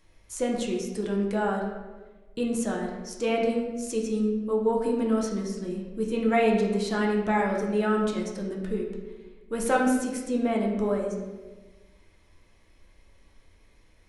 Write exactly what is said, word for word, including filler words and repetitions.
Sentries stood on guard. Inside, standing, sitting, or walking monotonously, within range of the shining barrels in the arm chest on the poop, were some sixty men and boys.